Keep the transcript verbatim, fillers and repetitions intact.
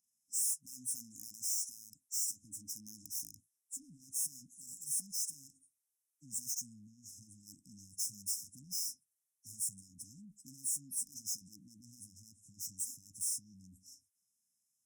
And from there, just start stepping into more. So, so yeah, so uh, if you start investing more heavily in your team's happiness, and from there down, you know, from, as I said, we, we have a whole process for the same